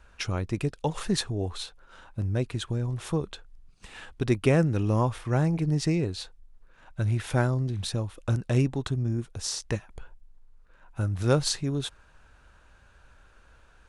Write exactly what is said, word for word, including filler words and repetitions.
tried to get off his horse and make his way on foot, but again the laugh rang in his ears, and he found himself unable to move a step, and thus he was